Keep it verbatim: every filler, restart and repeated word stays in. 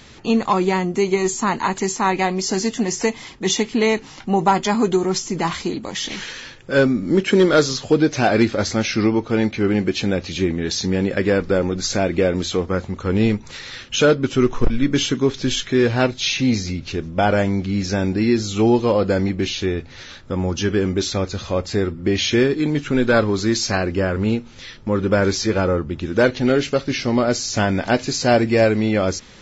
این آینده صنعت سرگرمی سازی تونسته به شکل موجه و درستی دخیل باشه؟ میتونیم از خود تعریف اصلا شروع بکنیم که ببینیم به چه نتیجه میرسیم. یعنی اگر در مورد سرگرمی صحبت میکنیم، شاید به طور کلی بشه گفتش که هر چیزی که برانگیزنده ذوق آدمی بشه و موجب انبساط خاطر بشه، این میتونه در حوزه سرگرمی مورد بررسی قرار بگیره. در کنارش وقتی شما از صنعت سرگرمی یا از